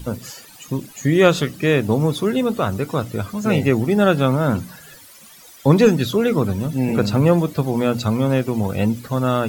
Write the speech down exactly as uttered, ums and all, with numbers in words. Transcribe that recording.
그러니까 주, 주의하실 게 너무 쏠리면 또 안 될 것 같아요. 항상 네. 이게 우리나라 장은 언제든지 쏠리거든요. 음. 그러니까 작년부터 보면 작년에도 뭐 엔터나